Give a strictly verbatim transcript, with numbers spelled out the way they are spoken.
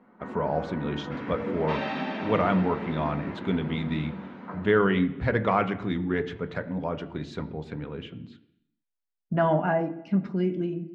for all simulations, but for what I'm working on, it's going to be the very pedagogically rich but technologically simple simulations. No, I completely